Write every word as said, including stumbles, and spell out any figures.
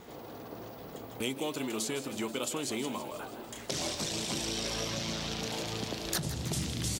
Encontre-me no centro de operações em uma hora.